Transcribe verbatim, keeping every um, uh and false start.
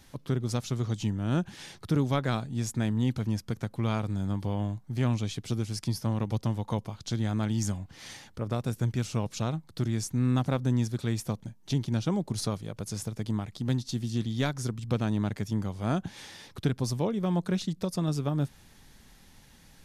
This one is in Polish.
od którego zawsze wychodzimy, który, uwaga, jest najmniej pewnie spektakularny, no bo wiąże się przede wszystkim z tą robotą w okopach, czyli analizą, prawda? To jest ten pierwszy obszar, który jest naprawdę niezwykle istotny. Dzięki naszemu kursowi A P C Strategii Marki będziecie wiedzieli, jak zrobić badanie marketingowe, które pozwoli wam określić to, co nazywamy